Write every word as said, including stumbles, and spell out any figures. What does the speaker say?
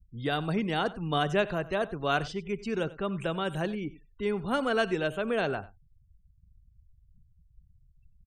या महिन्यात माझ्या खात्यात वार्षिकीची रक्कम जमा झाली तेव्हा मला दिलासा मिळाला.